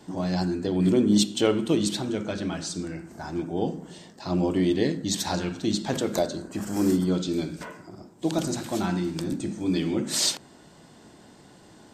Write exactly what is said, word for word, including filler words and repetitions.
와야 하는데 오늘은 이십 절부터 이십삼 절까지 말씀을 나누고 다음 월요일에 이십사 절부터 이십팔 절까지 뒷부분에 이어지는 똑같은 사건 안에 있는 뒷부분 내용을